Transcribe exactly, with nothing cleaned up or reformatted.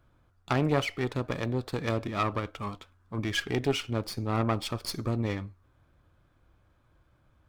Ein Jahr später beendete er die Arbeit dort, um die schwedische Nationalmannschaft zu übernehmen.